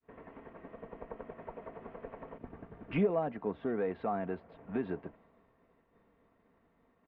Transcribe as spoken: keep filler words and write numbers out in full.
Geological Survey scientists visit the